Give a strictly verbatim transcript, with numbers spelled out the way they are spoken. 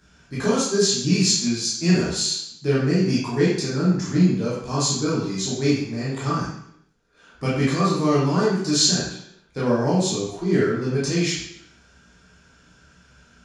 Because this yeast is in us, there may be great and undreamed of possibilities awaiting mankind. But because of our line of descent, there are also queer limitations.